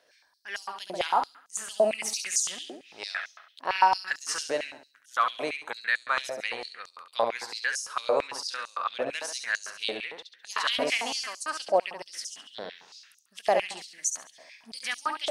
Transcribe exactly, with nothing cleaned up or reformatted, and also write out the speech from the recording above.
along Punjab. This is a Home Ministry decision. Yeah. Uh, this has been strongly condemned by many uh, Congress leaders. However, Mister Amrinder Singh has hailed it. Yeah, and he has also supported the decision. Hmm. The current Chief Minister. The Jammu and